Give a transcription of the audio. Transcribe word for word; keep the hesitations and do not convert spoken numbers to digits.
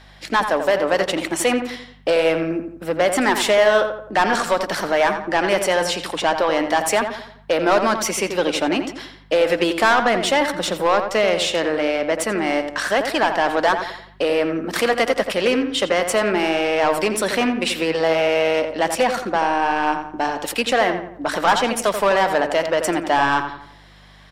נכנס, עובד, עובדת שנכנסים, ובעצם מאפשר גם לחוות את החוויה, גם לייצר איזושהי תחושת אוריינטציה, מאוד מאוד בסיסית וראשונית, ובעיקר בהמשך, בשבועות של בעצם אחרי תחילת העבודה, מתחיל לתת את הכלים שבעצם העובדים צריכים בשביל להצליח בתפקיד שלהם, בחברה שהם יצטרפו אליה, ולתת בעצם את ה...